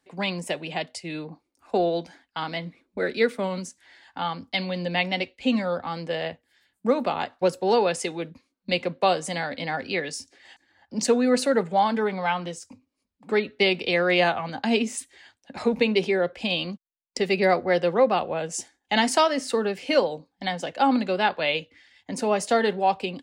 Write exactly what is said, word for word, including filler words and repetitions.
rings that we had to hold um, and wear earphones. Um, and when the magnetic pinger on the robot was below us, it would make a buzz in our in our ears. And so we were sort of wandering around this great big area on the ice, hoping to hear a ping to figure out where the robot was. And I saw this sort of hill, and I was like, oh, I'm going to go that way. And so I started walking